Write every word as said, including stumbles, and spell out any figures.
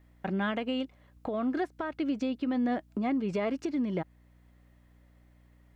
കർണാടകയിൽ കോൺഗ്രസ് പാർട്ടി വിജയിക്കുമെന്ന് ഞാൻ വിചാരിച്ചിരുന്നില്ല.